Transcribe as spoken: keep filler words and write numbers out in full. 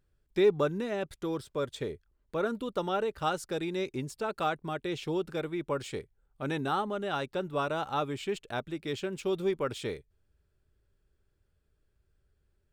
તે બંને app stores પર છે, પરંતુ તમારે ખાસ કરીને ઇન્સ્ટાકાર્ટ માટે શોધ કરવી પડશે અને નામ અને આયકન દ્વારા આ વિશિષ્ટ એપ્લિકેશન શોધવી પડશે.